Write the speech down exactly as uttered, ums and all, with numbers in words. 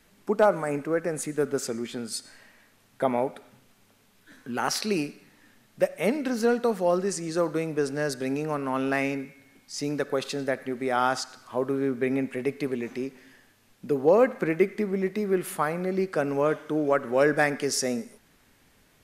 put our mind to it and see that the solutions come out. Lastly, the end result of all this ease of doing business, bringing on online, seeing the questions that you be asked, how do we bring in predictability? The word predictability will finally convert to what World Bank is saying.